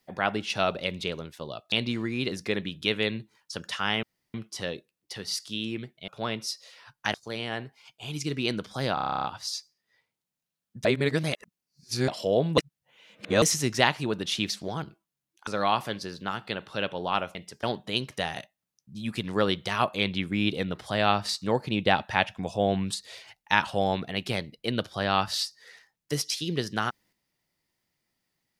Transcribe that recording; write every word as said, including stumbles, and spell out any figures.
Bradley Chubb and Jalen Phillips. Andy Reid is going to be given some time to to scheme and points, I plan, and he's going to be in the playoffs. At home, but, you know, this is exactly what the Chiefs want. Their offense is not going to put up a lot of. I don't think that you can really doubt Andy Reid in the playoffs, nor can you doubt Patrick Mahomes at home. And again, in the playoffs, this team does not